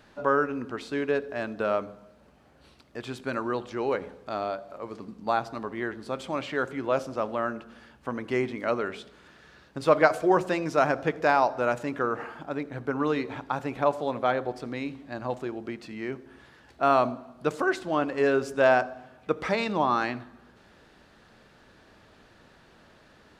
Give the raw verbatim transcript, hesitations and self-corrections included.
bird and pursued it, and um, it's just been a real joy uh, over the last number of years. And so I just want to share a few lessons I've learned from engaging others. And so I've got four things I have picked out that I think are, I think have been really, I think, helpful and valuable to me, and hopefully will be to you. Um, the first one is that the pain line